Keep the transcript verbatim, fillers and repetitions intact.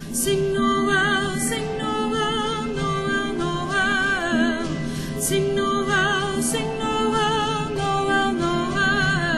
Sing Noel, sing Noel, Noel, Noel. Sing Noel, sing Noel.